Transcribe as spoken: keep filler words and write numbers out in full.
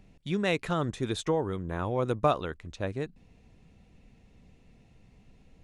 You may come to the storeroom now, or the butler can take it.